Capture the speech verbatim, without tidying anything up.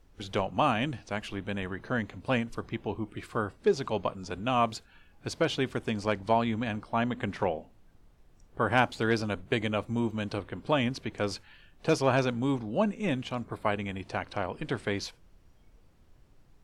don't mind. It's actually been a recurring complaint for people who prefer physical buttons and knobs, especially for things like volume and climate control. Perhaps there isn't a big enough movement of complaints because Tesla hasn't moved one inch on providing any tactile interface